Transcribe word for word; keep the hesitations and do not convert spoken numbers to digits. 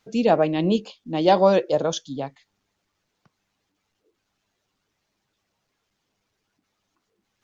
Tira, baina nik nahiago erroskillak.